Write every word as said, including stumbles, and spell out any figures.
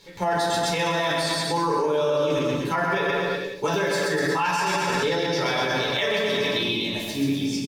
Parts to tail lamps, motor oil, even the carpet. Whether it's for your classic or daily driver, get everything you need in a few easy